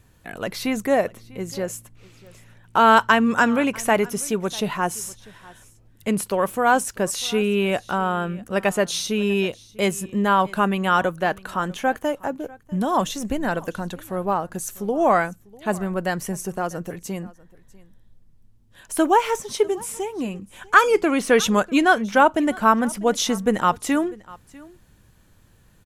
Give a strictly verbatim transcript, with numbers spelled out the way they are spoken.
Like, she's good. It's just, uh, I'm I'm really excited to see what she has in store for us, because she, um, like I said, she is now coming out of that contract. I, I, no, she's been out of the contract for a while, because Floor has been with them since two thousand thirteen. So why hasn't she been singing? I need to research more. You know, drop in the comments what she's been up to.